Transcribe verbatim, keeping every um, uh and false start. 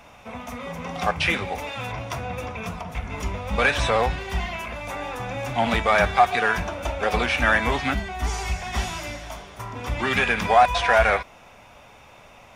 achievable. But if so, only by a popular revolutionary movement rooted in wide strata